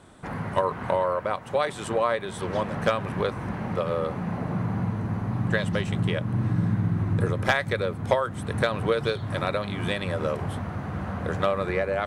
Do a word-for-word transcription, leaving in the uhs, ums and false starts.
are, are about twice as wide as the one that comes with the transmission kit. There's a packet of parts that comes with it, and I don't use any of those. There's none of the